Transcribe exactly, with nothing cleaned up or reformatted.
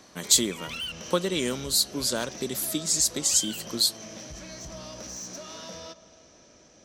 Nativa, poderíamos usar perfis específicos